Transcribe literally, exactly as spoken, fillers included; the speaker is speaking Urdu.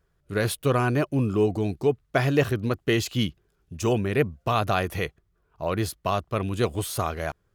ریستوراں نے ان لوگوں کو پہلے خدمت پیش کی جو میرے بعد آئے تھے اور اس بات پر مجھے غصہ آ گیا۔